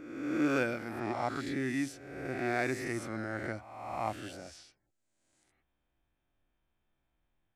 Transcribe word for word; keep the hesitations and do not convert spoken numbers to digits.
living opportunities that the United States of America offers us.